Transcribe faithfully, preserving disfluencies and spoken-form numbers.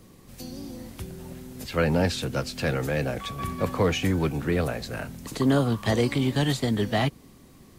It's very nice, sir. That's tailor-made, actually. Of course, you wouldn't realize that. It's a novel, Paddy, because you got to send it back.